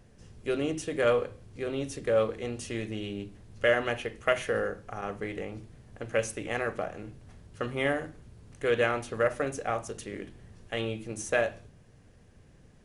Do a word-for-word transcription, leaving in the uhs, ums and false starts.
You'll need to go, you'll need to go into the barometric pressure uh, reading and press the enter button. From here, go down to reference altitude, and you can set